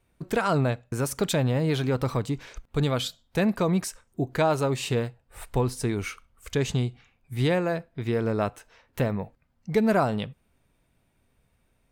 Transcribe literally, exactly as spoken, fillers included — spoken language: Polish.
neutralne zaskoczenie, jeżeli o to chodzi, ponieważ ten komiks ukazał się w Polsce już wcześniej, wiele, wiele lat temu. Generalnie